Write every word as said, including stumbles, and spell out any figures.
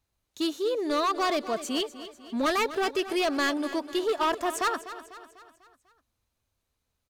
केही नगरेपछि मलाई प्रतिक्रिया माग्नुको केही अर्थ छ?